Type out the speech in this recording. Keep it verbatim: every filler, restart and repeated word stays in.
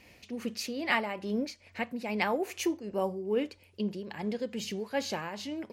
Stufe zehn allerdings hat mich ein Aufzug überholt, in dem andere Besucher saßen